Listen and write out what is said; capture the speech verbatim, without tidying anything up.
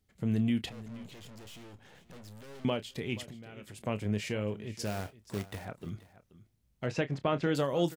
from the new telecommunications issue. Thanks very much to H P Matter for sponsoring the show. It's uh, great to have them. Our second sponsor is our old